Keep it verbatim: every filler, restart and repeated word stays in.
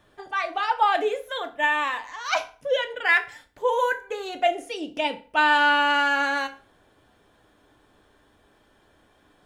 ไปบ้าบอที่สุดอ่ะเพื่อนรักพูดดีเป็นสี่แก่ปาก